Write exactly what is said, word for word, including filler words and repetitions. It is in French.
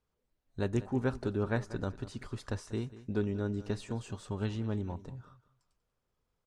La découverte de restes d'un petit crustacé donne une indication sur son régime alimentaire.